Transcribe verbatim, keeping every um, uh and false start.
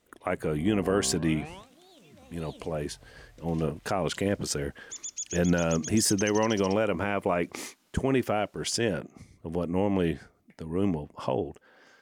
like a university, you know, place on the college campus there. And uh, he said they were only going to let them have like twenty-five percent of what normally the room will hold.